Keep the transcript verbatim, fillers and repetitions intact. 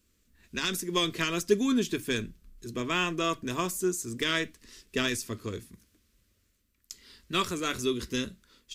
Na amse geworden Kalas de gut nicht finden. Es bewahren dort, ne hast es, es geht, Geist verkaufen. Noch eine Sache sage ich dir,